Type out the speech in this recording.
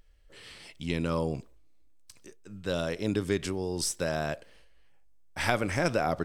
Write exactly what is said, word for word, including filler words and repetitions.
You know, the individuals that haven't had the opportunity